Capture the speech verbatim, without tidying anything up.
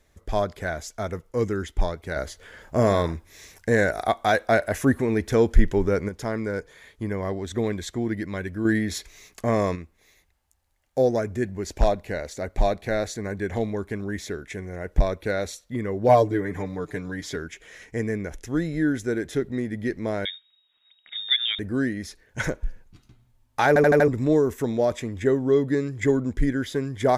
podcasts out of others' podcasts. Um, and I, I, I frequently tell people that in the time that, you know, I was going to school to get my degrees, um, all I did was podcast. I podcast and I did homework and research, and then I podcast, you know, while doing homework and research. And in the three years that it took me to get my degrees, I learned more from watching Joe Rogan, Jordan Peterson, Jocko